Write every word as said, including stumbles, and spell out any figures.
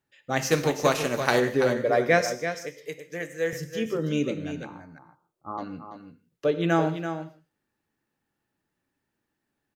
my simple my question simple of how you're doing, but I guess, I guess it, it, there's, there's a deeper there's a meaning than that. Um, um, but you know, but, you know,